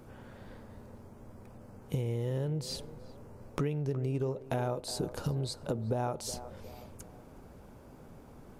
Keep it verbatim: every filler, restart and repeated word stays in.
And bring the needle out so it comes about